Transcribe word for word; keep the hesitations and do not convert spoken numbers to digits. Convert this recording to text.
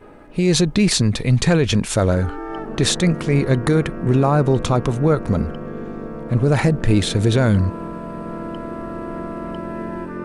He is a decent, intelligent fellow, distinctly a good, reliable type of workman, and with a headpiece of his own.